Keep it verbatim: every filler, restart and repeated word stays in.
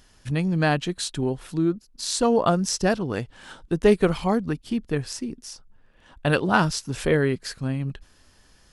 The magic stool flew so unsteadily that they could hardly keep their seats, and at last the fairy exclaimed,